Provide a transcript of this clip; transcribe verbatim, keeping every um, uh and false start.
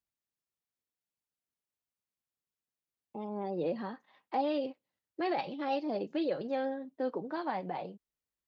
À, vậy hả? Ê, mấy bạn hay thiệt, ví dụ như tui cũng có vài bạn